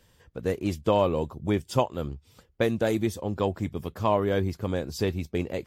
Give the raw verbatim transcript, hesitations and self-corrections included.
but there is dialogue with Tottenham. Ben Davies on goalkeeper Vicario. He's come out and said he's been